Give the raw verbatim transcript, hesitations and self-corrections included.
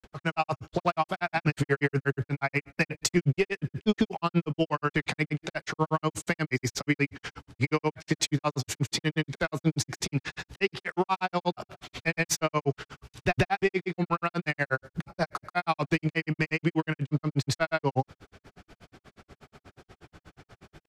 talking about the playoff atmosphere here there tonight, that to get Dooku on the board to kind of get that Toronto fan base, so we you go back to two thousand fifteen and two thousand sixteen, they get riled up, and so that, that big home run there, that crowd thinking, hey, maybe we're going to do something special.